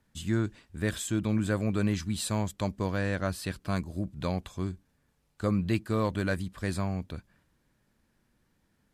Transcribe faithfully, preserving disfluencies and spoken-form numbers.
yeux vers ceux dont nous avons donné jouissance temporaire à certains groupes d'entre eux, comme décor de la vie présente.